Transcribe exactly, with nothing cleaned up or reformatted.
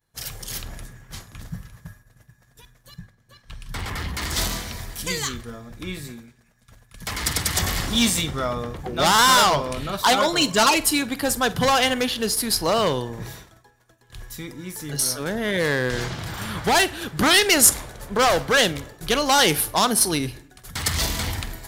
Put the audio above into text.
Easy, bro. Easy. Easy, bro. No wow. Struggle. No struggle. I only died to you because my pullout animation is too slow. Too easy, bro. I swear. Why? Brim is... Bro, Brim, get a life, honestly.